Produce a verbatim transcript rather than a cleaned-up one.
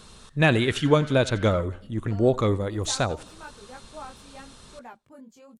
Nelly, if you won't let her go, you can walk over yourself.